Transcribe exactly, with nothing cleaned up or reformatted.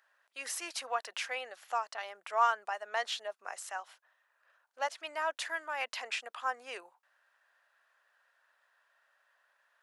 You see to what a train of thought I am drawn by the mention of myself. Let me now turn my attention upon you.